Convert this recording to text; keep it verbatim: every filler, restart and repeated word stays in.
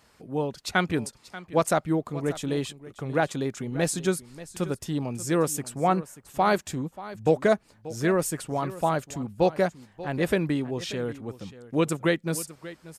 world champions. WhatsApp your congratulation, congratulatory messages to the team on zero six one five two Boka, zero six one five two Boka, and F N B will share it with them. Words of greatness,